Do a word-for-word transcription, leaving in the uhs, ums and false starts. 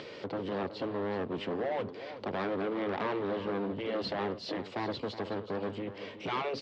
توجيهات سماوية بشهود. طبعا الأمين العام للجنة الأمنية سعادة السيد فارس مصطفى الكورجي